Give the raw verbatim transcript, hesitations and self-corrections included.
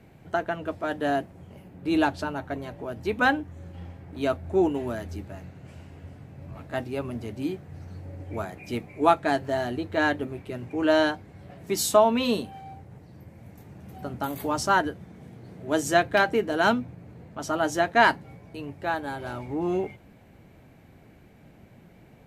katakan kepada dilaksanakannya kewajiban, yakunu wajiban, maka dia menjadi wajib. Wa kadzalika, demikian pula fis shaumi, tentang puasa, wa zakati, dalam masalah zakat, in kana lahu